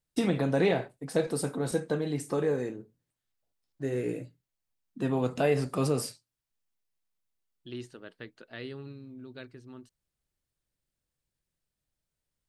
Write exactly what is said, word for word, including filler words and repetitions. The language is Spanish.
Sí, me encantaría, exacto, o sea, conocer también la historia del, de, de Bogotá y esas cosas. Listo, perfecto. Hay un lugar que es Monte